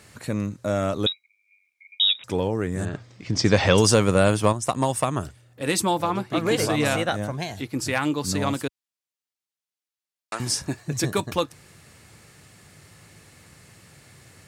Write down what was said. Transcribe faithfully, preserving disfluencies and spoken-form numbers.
can uh, live glory. Yeah. yeah, you can see the hills over there as well. Is that Moel-Famau? It is Moel-Famau. Oh, you really? Can see, uh, see that yeah. from here. You can see Anglesey North. on a good. It's a good plug.